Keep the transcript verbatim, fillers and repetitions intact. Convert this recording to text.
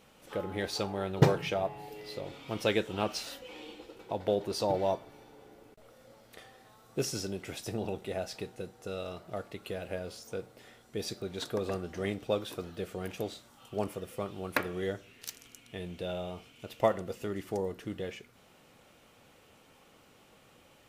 I've got them here somewhere in the workshop. So once I get the nuts, I'll bolt this all up. This is an interesting little gasket that uh, Arctic Cat has that basically just goes on the drain plugs for the differentials. One for the front and one for the rear. And uh, that's part number thirty-four oh two dash